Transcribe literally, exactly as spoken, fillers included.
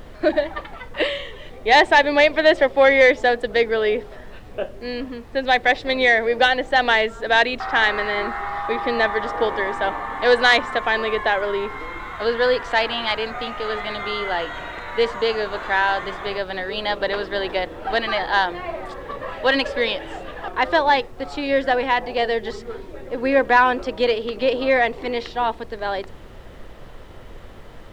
Yes, I've been waiting for this for four years, so it's a big relief. Mm-hmm. Since my freshman year, we've gotten to semis about each time, and then we can never just pull through. So it was nice to finally get that relief. It was really exciting. I didn't think it was going to be like this big of a crowd, this big of an arena, but it was really good. What an um, what an experience! I felt like the two years that we had together, just we were bound to get it, get here and finish it off with the Valley.